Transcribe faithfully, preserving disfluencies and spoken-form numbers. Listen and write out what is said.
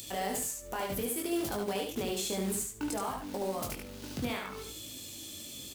us by visiting awake nations dot org. Now,